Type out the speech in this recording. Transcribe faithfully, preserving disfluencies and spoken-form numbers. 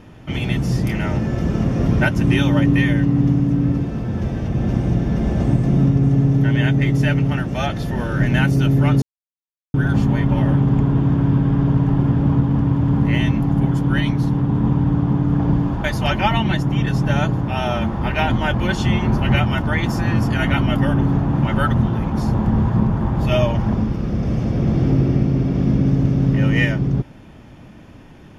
I mean, it's, you know, that's a deal right there. I mean, I paid seven hundred bucks for, and that's the front rear sway bar and four springs. Okay, so I got all my Steeda stuff. Uh, I got my bushings, I got my braces, and I got my vertical, my vertical links. So, hell yeah.